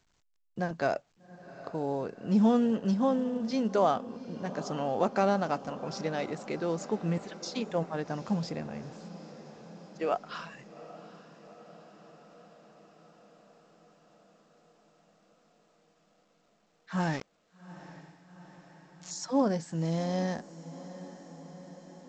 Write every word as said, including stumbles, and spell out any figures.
なんかこう日本日本人とはなんかその分からなかったのかもしれないですけど、すごく珍しいと思われたのかもしれないです。では、はい。はい。そうですね。